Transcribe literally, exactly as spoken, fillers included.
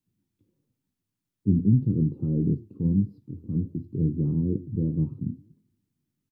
Im unteren Teil des Turms befand sich der Saal der Wachen.